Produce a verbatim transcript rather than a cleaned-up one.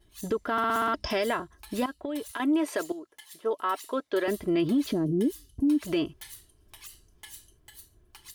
दुकान, थैला या कोई अन्य सबूत जो आपको तुरंत नहीं चाहिए, फेंक दें।